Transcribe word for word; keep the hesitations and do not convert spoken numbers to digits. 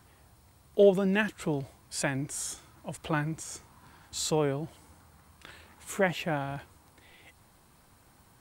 All the natural scents of plants, soil, fresh air,